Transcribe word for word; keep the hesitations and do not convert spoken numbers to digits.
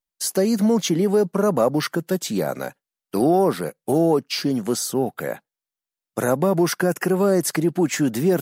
стоит молчаливая прабабушка Татьяна, тоже очень высокая. Прабабушка открывает скрипучую дверцу